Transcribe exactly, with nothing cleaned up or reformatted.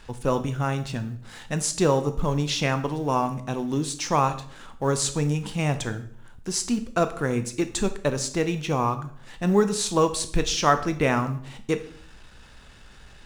fell behind him, and still the pony shambled along at a loose trot or a swinging canter. The steep upgrades it took at a steady jog, and where the slopes pitched sharply down, it